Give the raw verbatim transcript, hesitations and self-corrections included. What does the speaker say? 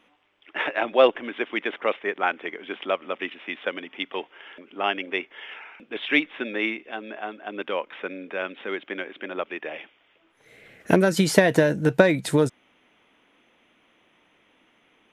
and welcome as if we just crossed the Atlantic. It was just lo- lovely to see so many people lining the the streets and the and, and, and the docks, and um, so it's been a, it's been a lovely day. And as you said, uh, the boat was